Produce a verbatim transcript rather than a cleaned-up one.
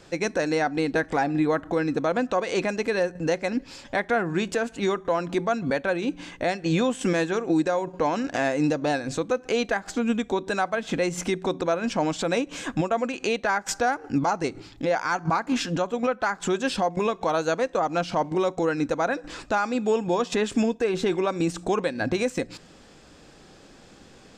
থেকে তাহলে আপনি এটা ক্লাইম রিওয়ার্ড করে নিতে পারবেন। তবে এখান থেকে দেখেন একটা recharge your ton কিপান battery and use major without ton in the balance, অর্থাৎ এই টাস্কটা যদি করতে না পারেন সেটাই স্কিপ করতে পারেন, সমস্যা নেই। মোটামুটি এই টাস্কটা বাদে আর বাকি যতগুলো টাস্ক রয়েছে সবগুলো করা যাবে, তো আপনার সবগুলো করে নিতে পারেন। তো আমি বলবো শেষ মুহূর্তে এসে এগুলো মিস করবেন না, ঠিক আছে।